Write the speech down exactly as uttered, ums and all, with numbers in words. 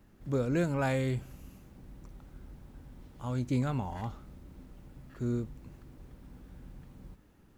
เบื่อเรื่องอะไรเอาจริงๆก็หมอคือ